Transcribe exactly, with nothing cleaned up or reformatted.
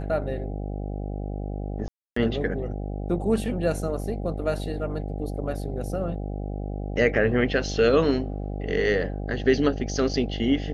tá mesmo. Exatamente, é cara. Tu curte filme de ação assim? Quando tu vai assistir, geralmente tu busca mais filme de ação, hein? É, cara, realmente ação, é, às vezes uma ficção científica.